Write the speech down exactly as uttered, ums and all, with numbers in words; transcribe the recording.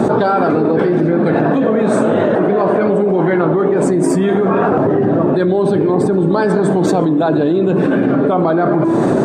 cara do atendimento aqui, tudo isso porque nós temos um governador que é sensível, demonstra que nós temos mais responsabilidade ainda, trabalhar por